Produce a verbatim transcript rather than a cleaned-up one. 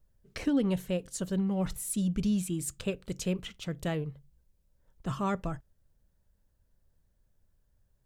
Cooling effects of the North Sea breezes kept the temperature down. The harbour